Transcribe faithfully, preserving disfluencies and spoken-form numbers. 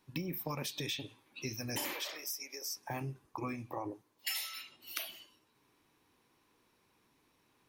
Deforestation is an especially serious and growing problem.